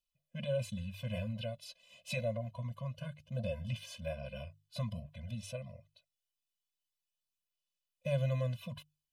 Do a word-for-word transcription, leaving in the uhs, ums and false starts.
hur deras liv förändrats sedan de kom i kontakt med den livslära som boken visar mot. Även om man fortfarande